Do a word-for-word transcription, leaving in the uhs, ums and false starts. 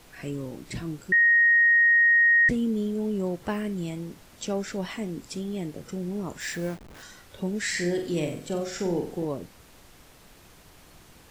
还有唱歌。是一名拥有八年教授汉语经验的中文老师，同时也教授过